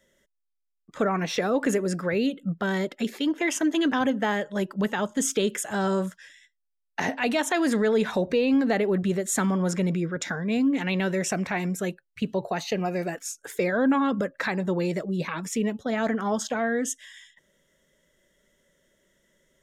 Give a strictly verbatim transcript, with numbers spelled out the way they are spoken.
put on a show because it was great. But I think there's something about it that, like, without the stakes of, I guess I was really hoping that it would be that someone was going to be returning. And I know there's sometimes like people question whether that's fair or not, but kind of the way that we have seen it play out in All Stars.